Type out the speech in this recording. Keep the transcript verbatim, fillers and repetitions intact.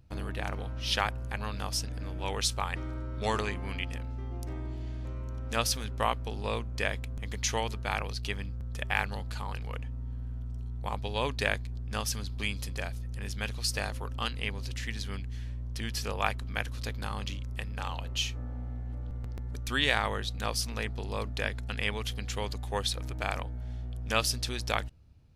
on the Redoubtable shot Admiral Nelson in the lower spine, mortally wounding him. Nelson was brought below deck and control of the battle was given to Admiral Collingwood. While below deck, Nelson was bleeding to death, and his medical staff were unable to treat his wound due to the lack of medical technology and knowledge. For three hours, Nelson lay below deck, unable to control the course of the battle. Nelson to his doctor